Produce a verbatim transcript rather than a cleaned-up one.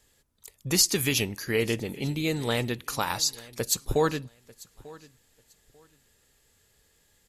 This division created an Indian landed class that supported